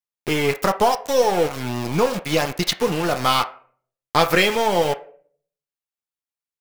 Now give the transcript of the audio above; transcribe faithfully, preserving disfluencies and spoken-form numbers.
E fra poco, non vi anticipo nulla, ma avremo